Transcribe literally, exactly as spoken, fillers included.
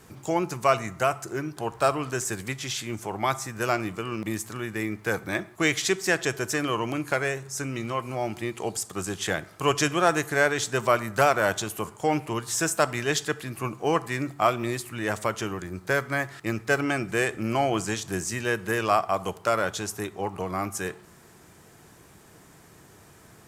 cont validat în portalul de servicii și informații de la nivelul Ministerului de Interne, cu excepția cetățenilor români care sunt minori, nu au împlinit optsprezece ani. Procedura de creare și de validare a acestor conturi se stabilește printr-un ordin al Ministrului Afacerilor Interne în termen de nouăzeci de zile de la adoptarea acestei ordonanțe